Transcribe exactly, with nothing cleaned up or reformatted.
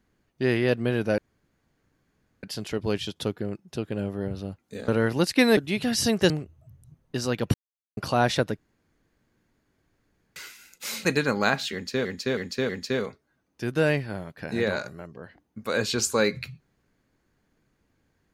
Yeah, he admitted that since Triple H just took him, took it over as a yeah. better. Let's get into. Do you guys think that is like a clash at the? They did it last year too, and two, and two, and two. Did they? Oh, okay. Yeah, I don't remember. But it's just like